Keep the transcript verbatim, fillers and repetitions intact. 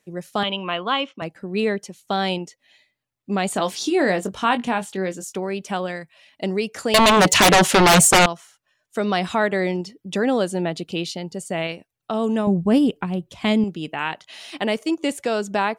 refining my life, my career to find myself here as a podcaster, as a storyteller, and reclaiming the title for myself from my hard-earned journalism education to say, oh no, wait, I can be that. And I think this goes back